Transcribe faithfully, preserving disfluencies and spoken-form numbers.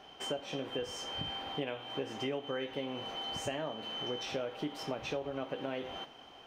exception of this, you know, this deal-breaking sound, which uh, keeps my children up at night.